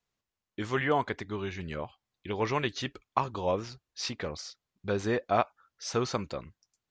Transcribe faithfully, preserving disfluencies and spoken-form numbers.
Évoluant en catégorie junior, il rejoint l'équipe Hargroves Seagulls basée à Southampton.